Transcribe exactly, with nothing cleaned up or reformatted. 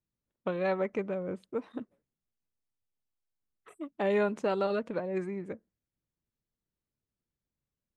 بغابة كده بس. ايوه ان شاء الله، ولا تبقى لذيذة.